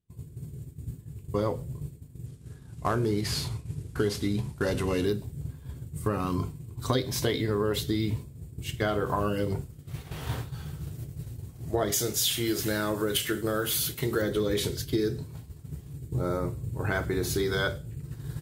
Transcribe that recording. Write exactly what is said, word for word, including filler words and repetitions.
Well, our niece, Christy, graduated from Clayton State University. She got her R N license. She is now a registered nurse. Congratulations, kid. Uh, we're happy to see that.